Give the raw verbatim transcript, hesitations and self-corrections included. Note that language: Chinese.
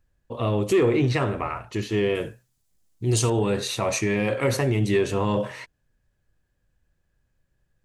呃，我最有印象的吧，就是那时候我小学二三年级的时候，